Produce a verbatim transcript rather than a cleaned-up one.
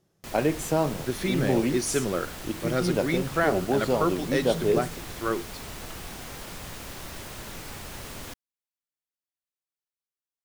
Alexandre the female is similar, but has a green crown and a purple-edged black throat.